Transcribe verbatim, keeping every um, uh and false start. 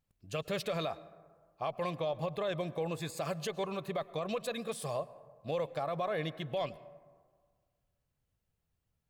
ଯଥେଷ୍ଟ ହେଲା। ଆପଣଙ୍କ ଅଭଦ୍ର ଏବଂ କୌଣସି ସାହାଯ୍ୟ କରୁନଥିବା କର୍ମଚାରୀଙ୍କ ସହ ମୋର କାରବାର ଏଣିକି ବନ୍ଦ।